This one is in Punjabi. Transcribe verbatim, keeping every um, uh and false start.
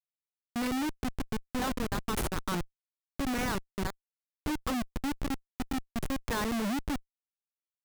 ਮੈਨੂੰ ਬੜਾ ਬੜਾ ਹਾਸਾ ਆਇਆ ਤੇ ਮੈਂ ਆਖਿਆ, ਤੂੰ ਅੰਗਰੇਜ਼ੀ ਨਾਲ ਨਹੀਂ